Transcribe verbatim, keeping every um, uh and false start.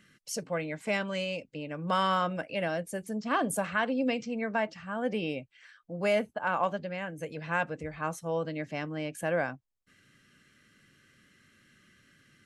supporting your family, being a mom, you know, it's, it's intense. So how do you maintain your vitality with uh, all the demands that you have with your household and your family, et cetera?